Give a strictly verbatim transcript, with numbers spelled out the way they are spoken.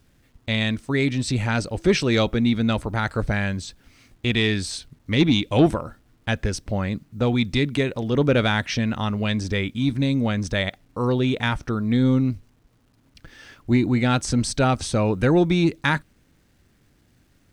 And free agency has officially opened, even though for Packer fans, it is maybe over at this point. Though we did get a little bit of action on Wednesday evening, Wednesday early afternoon. We we got some stuff. So there will be act